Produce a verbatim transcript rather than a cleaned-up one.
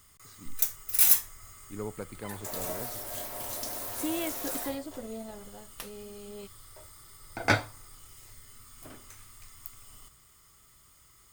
Y, y luego platicamos otra vez. Sí, esto, estaría súper bien, la verdad. Eh...